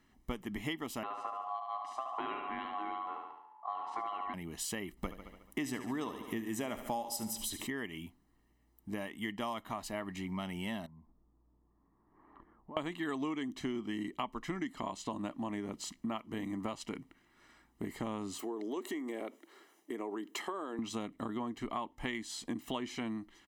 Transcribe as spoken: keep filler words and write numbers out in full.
But the behavioral side, he was safe. But is it really? Is that a false sense of security that your dollar cost averaging money in? Well, I think you're alluding to the opportunity cost on that money that's not being invested, because we're looking at, you know, returns that are going to outpace inflation